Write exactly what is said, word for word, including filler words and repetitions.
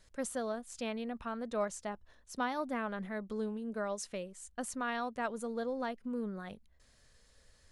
Priscilla, standing upon the doorstep, smiled down on her blooming girl's face, a smile that was a little like moonlight.